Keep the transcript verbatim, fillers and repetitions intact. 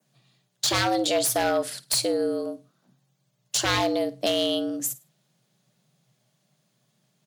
challenge yourself to try new things,